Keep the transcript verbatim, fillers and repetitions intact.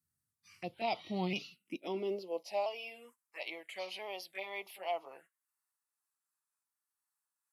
At that point, the omens will tell you that your treasure is buried forever.